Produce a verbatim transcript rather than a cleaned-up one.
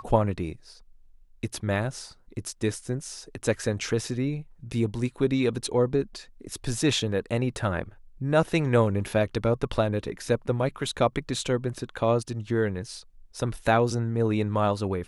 quantities. Its mass, its distance, its eccentricity, the obliquity of its orbit, its position at any time. Nothing known, in fact, about the planet except the microscopic disturbance it caused in Uranus, some thousand million miles away